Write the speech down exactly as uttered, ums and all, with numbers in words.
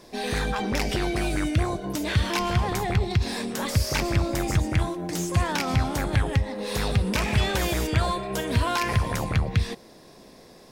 I'm walking with an open heart. My soul is an open star. I'm walking with an open heart.